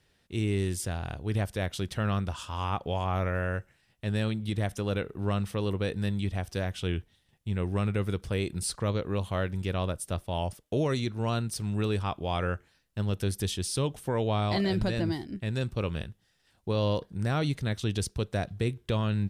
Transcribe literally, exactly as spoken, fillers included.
is uh, we'd have to actually turn on the hot water, and then you'd have to let it run for a little bit, and then you'd have to actually, you know, run it over the plate and scrub it real hard and get all that stuff off. Or you'd run some really hot water and let those dishes soak for a while. And then and put then, them in. And then put them in. Well, now you can actually just put that baked on